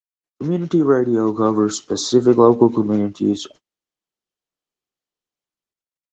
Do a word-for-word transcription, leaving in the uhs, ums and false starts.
Community radio covers specific local communities